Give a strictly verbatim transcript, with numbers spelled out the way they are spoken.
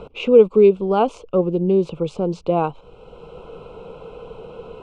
she would have grieved less over the news of her son's death.